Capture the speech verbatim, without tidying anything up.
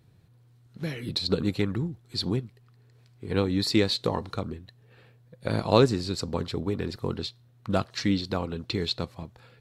Man, there's nothing you can do. It's wind. You know, you see a storm coming. Uh, all it is is just a bunch of wind, and it's going to just knock trees down and tear stuff up.